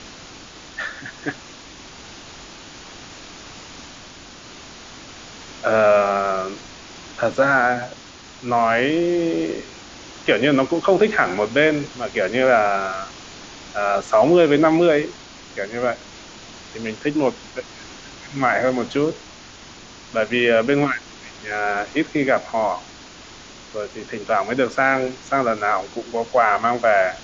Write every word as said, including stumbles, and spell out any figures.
Ờ, thật ra nói kiểu như nó cũng không thích hẳn một bên, mà kiểu như là uh, sáu mươi với năm mươi ấy, kiểu như vậy. Thì mình thích một bên ngoài hơn một chút, bởi vì uh, bên ngoài mình uh, ít khi gặp họ, rồi thì thỉnh thoảng mới được sang sang lần nào cũng có quà mang về.